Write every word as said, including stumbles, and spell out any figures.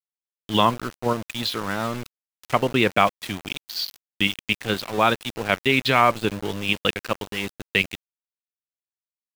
longer form piece around, probably about two weeks. Be, because a lot of people have day jobs and will need like a couple days to think